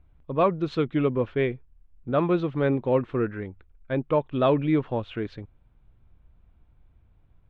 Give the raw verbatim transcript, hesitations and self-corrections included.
About the circular buffet, numbers of men called for a drink and talked loudly of horse racing.